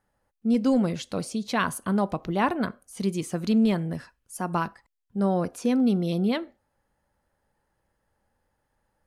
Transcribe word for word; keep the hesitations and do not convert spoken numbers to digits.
Не думаю, что сейчас оно популярно среди современных собак, но тем не менее